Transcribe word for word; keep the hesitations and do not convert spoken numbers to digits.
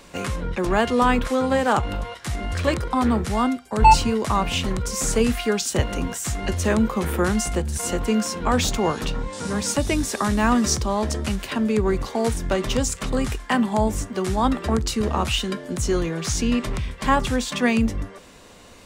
A red light will lit up. Click on a one or two option to save your settings. A tone confirms that the settings are stored. Your settings are now installed and can be recalled by just click and hold the one or two option until your seat, head restraint,